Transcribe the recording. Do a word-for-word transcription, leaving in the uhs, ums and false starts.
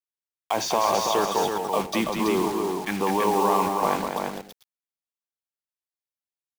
I saw a circle of deep blue in the little round planet.